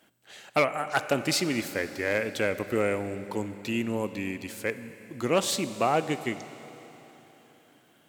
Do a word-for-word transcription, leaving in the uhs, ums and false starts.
Allora, ha, ha tantissimi difetti, eh? Cioè proprio è un continuo di difetti, grossi bug che